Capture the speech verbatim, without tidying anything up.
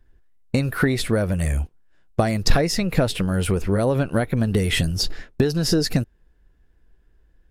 Increased revenue. By enticing customers with relevant recommendations, businesses can